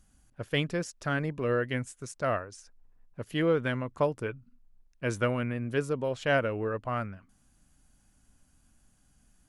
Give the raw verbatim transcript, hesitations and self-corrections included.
A faintest tiny blur against the stars, a few of them occulted, as though an invisible shadow were upon them.